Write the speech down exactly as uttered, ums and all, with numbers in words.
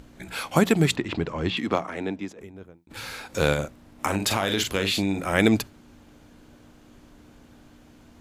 Heute möchte ich mit euch über einen dieser inneren äh, Anteile sprechen, einem